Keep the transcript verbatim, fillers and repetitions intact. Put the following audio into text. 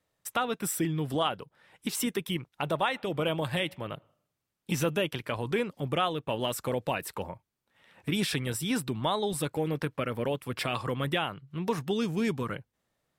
ставити сильну владу. І всі такі, а давайте оберемо гетьмана. І за декілька годин обрали Павла Скоропадського. Рішення з'їзду мало узаконити переворот в очах громадян, ну бо ж були вибори.